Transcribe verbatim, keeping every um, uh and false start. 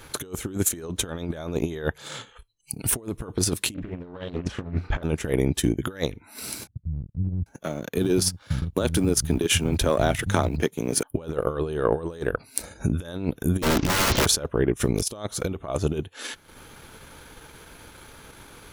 go through the field, turning down the ear for the purpose of keeping the rains from penetrating to the grain. Uh, it is left in this condition until after cotton picking is whether earlier or later. Then the ears are separated from the stalks and deposited